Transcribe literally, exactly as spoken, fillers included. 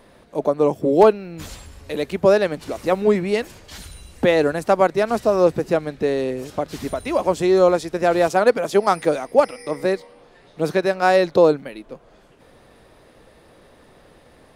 o cuando lo jugó en el equipo de Elements lo hacía muy bien, pero en esta partida no ha estado especialmente participativo. Ha conseguido la asistencia de Brilla Sangre, pero ha sido un ganqueo de A cuatro, entonces no es que tenga él todo el mérito.